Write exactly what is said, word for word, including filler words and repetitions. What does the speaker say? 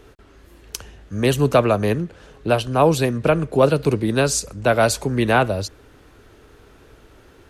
Més notablement, les naus empren quatre turbines de gas combinades.